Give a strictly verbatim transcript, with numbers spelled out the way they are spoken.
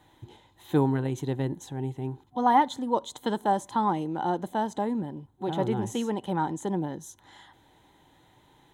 film-related events or anything? Well, I actually watched for the first time uh, The First Omen, which oh, I didn't nice. see when it came out in cinemas.